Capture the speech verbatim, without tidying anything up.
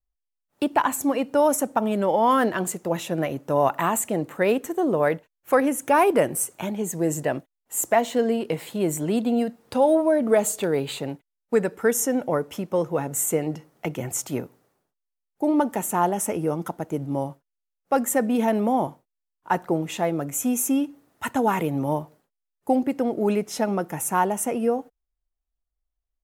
Itaas mo ito sa Panginoon ang sitwasyon na ito. Ask and pray to the Lord for His guidance and His wisdom, especially if He is leading you toward restoration with a person or people who have sinned against you. Kung magkasala sa iyo ang kapatid mo, pagsabihan mo. At kung siya'y magsisi, patawarin mo. Kung pitong ulit siyang magkasala sa iyo,